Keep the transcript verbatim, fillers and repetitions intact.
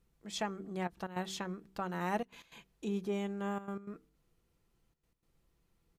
sem nyelvtanár, sem tanár, így én